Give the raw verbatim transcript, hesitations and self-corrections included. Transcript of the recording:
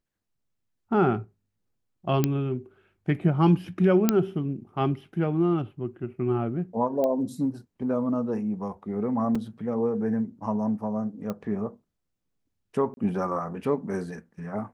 Ha, anladım. Peki hamsi pilavı nasıl? Hamsi pilavına nasıl bakıyorsun abi? Vallahi hamsi pilavına da iyi bakıyorum. Hamsi pilavı benim halam falan yapıyor. Çok güzel abi, çok lezzetli ya.